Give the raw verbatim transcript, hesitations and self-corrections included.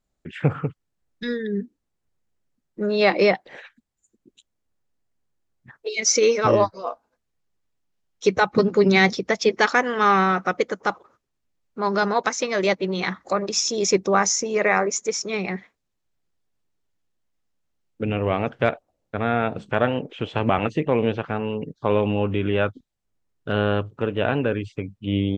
Hmm, iya, iya, iya sih kalau Iya. kita pun punya cita-cita kan, ma- tapi tetap mau gak mau pasti ngelihat ini ya, kondisi, situasi, realistisnya ya. Bener banget Kak. Karena sekarang susah banget sih kalau misalkan kalau mau dilihat eh, pekerjaan dari segi